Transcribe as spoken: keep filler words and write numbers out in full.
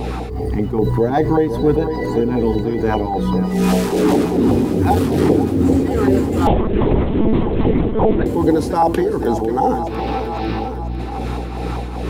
and go drag race with it, then it'll do that also. I think we're going to stop here because we're not.